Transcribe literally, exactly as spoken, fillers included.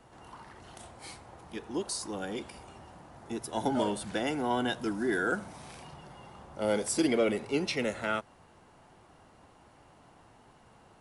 It looks like it's almost bang on at the rear, uh, and it's sitting about an inch and a half